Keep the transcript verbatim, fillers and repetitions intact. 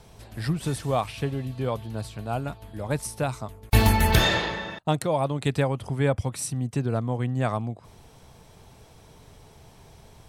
joue ce soir chez le leader du national, le Red Star. Un corps a donc été retrouvé à proximité de la Morinière à Moucou.